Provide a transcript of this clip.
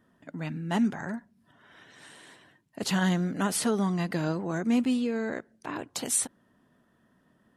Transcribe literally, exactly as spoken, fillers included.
remember a time not so long ago, or maybe you're about to